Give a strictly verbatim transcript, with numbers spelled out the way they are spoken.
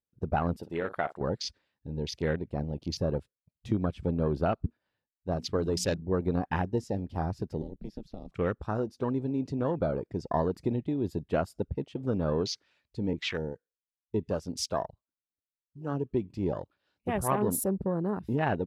the balance of the aircraft works. And they're scared, again, like you said, of too much of a nose up. That's where they said, we're going to add this M C A S. It's a little piece of software. Pilots don't even need to know about it because all it's going to do is adjust the pitch of the nose to make sure it doesn't stall. Not a big deal. The yeah, problem, sounds simple enough. Yeah, the,